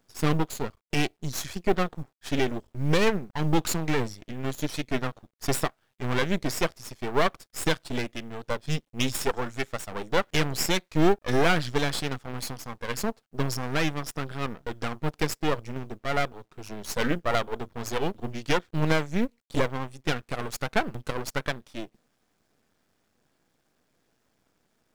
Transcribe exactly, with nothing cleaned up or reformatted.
c'est un boxeur. Et il suffit que d'un coup chez les lourds. Même en boxe anglaise, il ne suffit que d'un coup. C'est ça. Et on l'a vu que certes, il s'est fait rocked, certes, il a été mis au tapis, mais il s'est relevé face à Wilder. Et on sait que, là, je vais lâcher une information assez intéressante. Dans un live Instagram d'un podcasteur du nom de Palabre, que je salue, Palabre deux point zéro, gros big up, on a vu qu'il avait invité un Carlos Takam. Donc Carlos Takam qui est